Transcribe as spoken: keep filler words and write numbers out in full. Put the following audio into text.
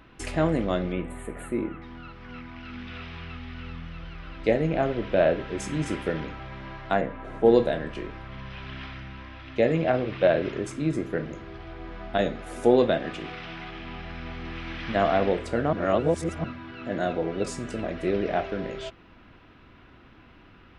counting on me to succeed. Getting out of bed is easy for me. I am full of energy. Getting out of bed is easy for me. I am full of energy. Now I will turn on and I will listen to my daily affirmation.